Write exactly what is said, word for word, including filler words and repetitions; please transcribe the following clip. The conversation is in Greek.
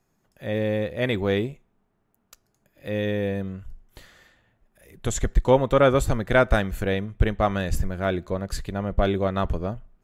Ε, anyway, ε, το σκεπτικό μου τώρα εδώ στα μικρά time frame, πριν πάμε στη μεγάλη εικόνα, ξεκινάμε πάλι λίγο ανάποδα.